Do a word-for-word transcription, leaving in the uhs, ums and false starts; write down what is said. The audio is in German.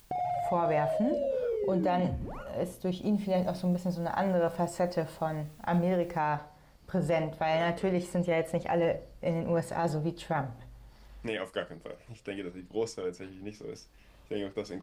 vorwerfen. Und dann ist durch ihn vielleicht auch so ein bisschen so eine andere Facette von Amerika präsent, weil natürlich sind ja jetzt nicht alle in den U S A so wie Trump. Nee, auf gar keinen Fall. Ich denke, dass die Großteil tatsächlich nicht so ist. Ich denke auch, dass in